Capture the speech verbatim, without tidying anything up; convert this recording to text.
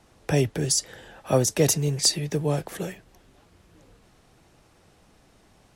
papers, I was getting into the workflow.